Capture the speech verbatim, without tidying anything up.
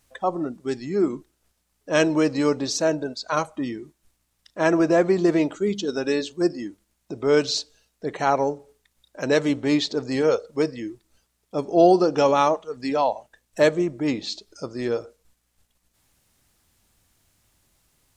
covenant with you and with your descendants after you and with every living creature that is with you, the birds, the cattle, and every beast of the earth with you, of all that go out of the ark, every beast of the earth.